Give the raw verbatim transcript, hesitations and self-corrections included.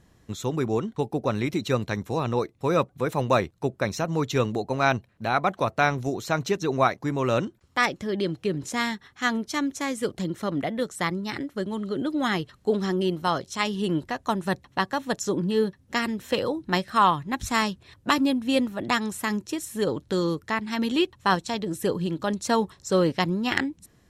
số mười bốn thuộc Cục Quản lý Thị trường thành phố Hà Nội phối hợp với phòng bảy Cục Cảnh sát Môi trường Bộ Công an đã bắt quả tang vụ sang chiết rượu ngoại quy mô lớn. Tại thời điểm kiểm tra, hàng trăm chai rượu thành phẩm đã được dán nhãn với ngôn ngữ nước ngoài cùng hàng nghìn vỏ chai hình các con vật và các vật dụng như can, phễu, máy khò, nắp chai. Ba nhân viên vẫn đang sang chiết rượu từ can hai mươi lít vào chai đựng rượu hình con trâu rồi gắn nhãn.